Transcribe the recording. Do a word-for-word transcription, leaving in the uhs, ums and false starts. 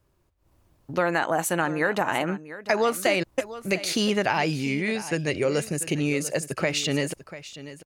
learn that lesson on your dime. I will say the key that I use and that your listeners can use as the question is,